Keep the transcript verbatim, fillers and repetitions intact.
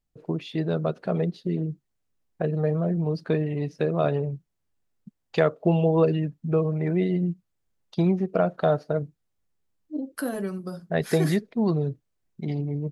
curtida é basicamente as mesmas músicas de, sei lá, que acumula de dois mil e quinze pra cá, sabe? Oh, caramba. Aí tem de tudo. E